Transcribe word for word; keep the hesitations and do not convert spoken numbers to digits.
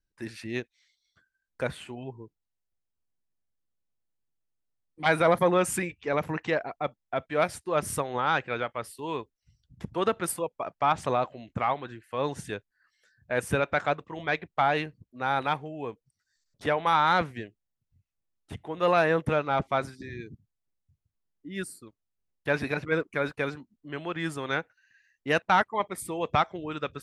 T G, cachorro. Mas ela falou assim, que ela falou que a, a, a pior situação lá que ela já passou, que toda pessoa pa- passa lá com trauma de infância, é ser atacado por um magpie na, na rua, que é uma ave que quando ela entra na fase de isso, que elas, que elas, que elas, que elas memorizam, né? E atacam a pessoa, atacam o olho da pessoa.